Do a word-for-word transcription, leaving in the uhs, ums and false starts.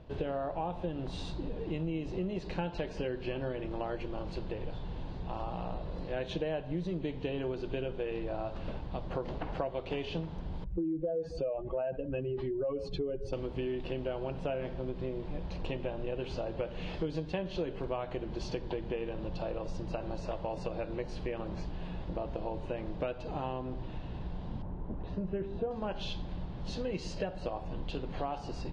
There are often, in these in these contexts, that are generating large amounts of data. Uh, I should add, using big data was a bit of a, uh, a prov- provocation for you guys, so I'm glad that many of you rose to it. Some of you came down one side and some of you came down the other side, but it was intentionally provocative to stick big data in the title, since I myself also had mixed feelings about the whole thing. But um, since there's so much, so many steps often to the processing